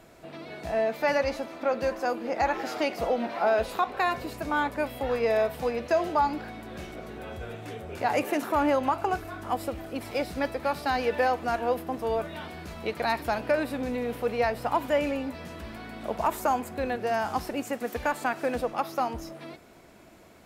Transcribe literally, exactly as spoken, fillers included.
Uh, verder is het product ook erg geschikt om uh, schapkaartjes te maken voor je, voor je toonbank. Ja, ik vind het gewoon heel makkelijk. Als er iets is met de kassa, je belt naar het hoofdkantoor. Je krijgt daar een keuzemenu voor de juiste afdeling. Op afstand kunnen de, als er iets zit met de kassa, kunnen ze op afstand